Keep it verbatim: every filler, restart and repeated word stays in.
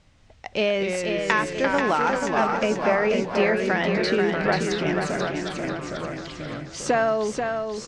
is, is after the loss of a very dear friend to breast cancer. So, so